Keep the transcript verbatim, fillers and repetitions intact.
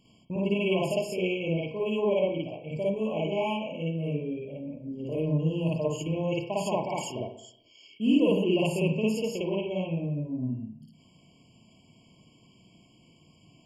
uno tiene que basarse en el código para aplicar. En cambio, allá en el, en el Reino Unido, en Estados Unidos, es caso a caso la cosa. Y, los, y las sentencias se vuelven